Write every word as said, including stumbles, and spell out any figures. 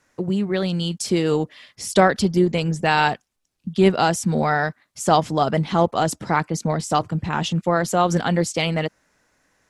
we really need to start to do things that give us more self-love and help us practice more self-compassion for ourselves, and understanding that it's